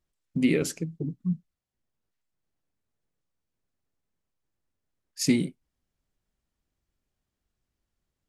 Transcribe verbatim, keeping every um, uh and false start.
Dios, qué culpa. Sí,